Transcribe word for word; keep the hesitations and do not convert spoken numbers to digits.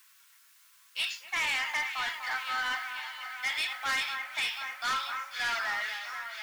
Each player has one double, then it finds takes long solo.